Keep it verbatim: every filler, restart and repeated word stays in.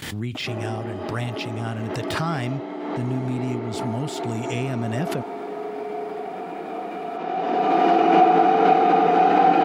reaching out and branching out. And at the time, the new media was mostly A M and F M.